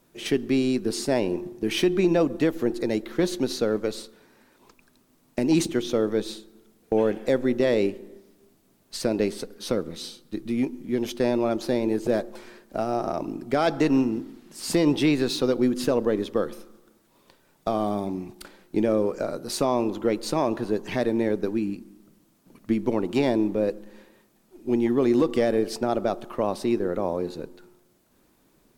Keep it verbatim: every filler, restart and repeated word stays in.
should be the same. There should be no difference in a Christmas service, an Easter service, or an everyday Sunday service. Do you, you understand what I'm saying? Is that um, God didn't send Jesus so that we would celebrate his birth. Um, you know, uh, the song's a great song because it had in there that we would be born again, but when you really look at it, it's not about the cross either at all, is it?